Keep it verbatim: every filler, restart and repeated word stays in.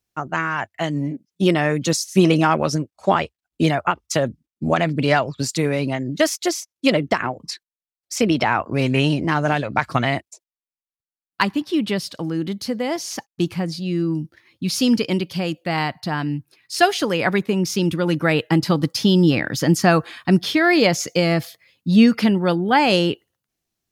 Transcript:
about that and, you know, just feeling I wasn't quite, you know, up to what everybody else was doing and just, just, you know, doubt, silly doubt, really, now that I look back on it. I think you just alluded to this because you you seem to indicate that um, socially everything seemed really great until the teen years. And so I'm curious if you can relate